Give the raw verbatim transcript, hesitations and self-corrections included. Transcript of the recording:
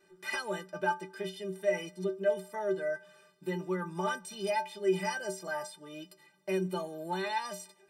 repellent about the Christian faith, look no further than where Monty actually had us last week and the last